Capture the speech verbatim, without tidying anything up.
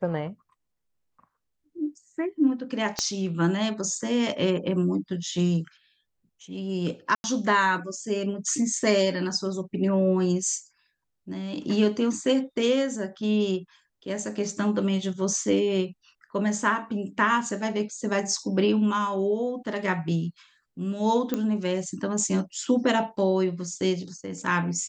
né? Sempre muito criativa, né? Você é, é muito de, de ajudar, você é muito sincera nas suas opiniões, né? E eu tenho certeza que, que essa questão também de você começar a pintar, você vai ver que você vai descobrir uma outra Gabi, um outro universo. Então, assim, eu super apoio você, de você, sabe,